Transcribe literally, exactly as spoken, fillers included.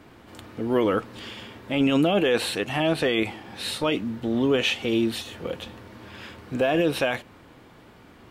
the ruler, and you'll notice it has a slight bluish haze to it. That is actually